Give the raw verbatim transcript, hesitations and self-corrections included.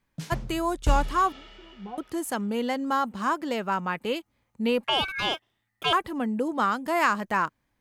બાદ તેઓ ચોથા બૌદ્ધ સંમેલનમાં ભાગ લેવા માટે નેપાળ અને કાઠમંડુમાં ગયા હતા.